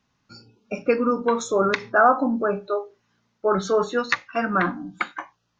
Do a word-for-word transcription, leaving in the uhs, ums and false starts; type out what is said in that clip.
Este grupo solo estaba compuesto por socios germanos.